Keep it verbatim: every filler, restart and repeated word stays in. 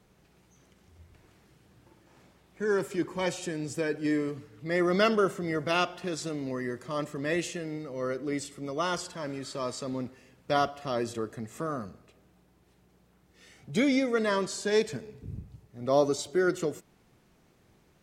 Here are a few questions that you may remember from your baptism or your confirmation, or at least from the last time you saw someone baptized or confirmed. Do you renounce Satan and all the spiritual